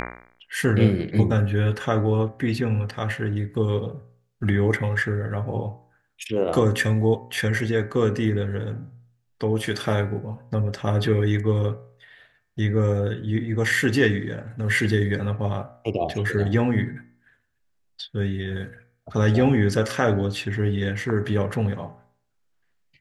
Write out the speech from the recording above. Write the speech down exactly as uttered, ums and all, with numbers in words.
是的，我感嗯嗯，觉泰国毕竟它是一个旅游城市，然后是的，各全国、全世界各地的人都去泰国，那么它就有一个一个一一个世界语言。那么世界语言的话是的，就是是的，英语，所以看来英语在泰国其实也是比较重要。